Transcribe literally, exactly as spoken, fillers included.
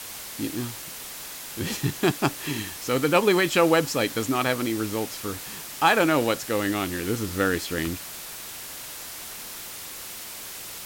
You know. So the W H O website does not have any results for... I don't know what's going on here. This is very strange.